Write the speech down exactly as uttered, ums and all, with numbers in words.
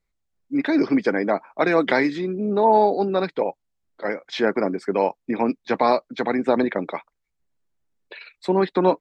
二階堂ふみじゃないな。あれは外人の女の人が主役なんですけど、日本、ジャパ、ジャパニーズアメリカンか。その人の